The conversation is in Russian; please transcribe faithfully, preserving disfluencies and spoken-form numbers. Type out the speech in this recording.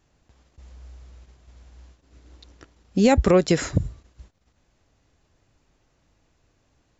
я против